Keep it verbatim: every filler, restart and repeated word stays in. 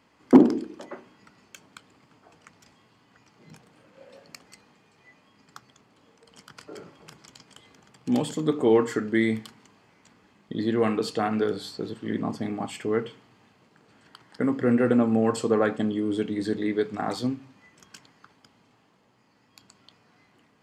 Most of the code should be easy to understand. There's, there's really nothing much to it. I'm going to print it in a mode so that I can use it easily with N A S M.